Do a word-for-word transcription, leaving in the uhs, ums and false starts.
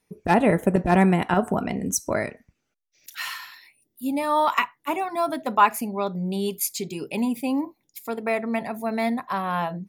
better for the betterment of women in sport? You know, I, I don't know that the boxing world needs to do anything for the betterment of women. Um,